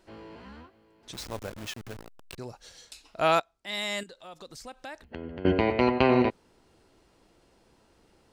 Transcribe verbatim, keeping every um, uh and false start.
Just love that mission pen. Killer. Uh, and I've got the slap back.